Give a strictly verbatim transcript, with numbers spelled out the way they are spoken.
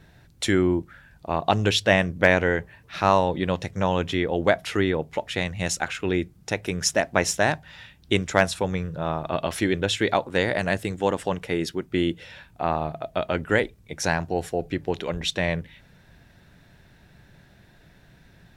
to uh, understand better how, you know, technology or Web three or blockchain has actually taken step by step in transforming uh, a, a few industry out there. And I think Vodafone case would be uh, a, a great example for people to understand